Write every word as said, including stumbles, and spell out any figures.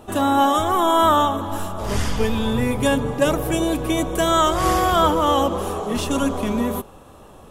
رب اللي قدر في الكتاب يشركني